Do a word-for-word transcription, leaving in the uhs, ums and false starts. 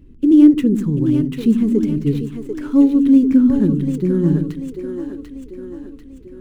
In the entrance hallway, she hesitated, coldly composed and alert.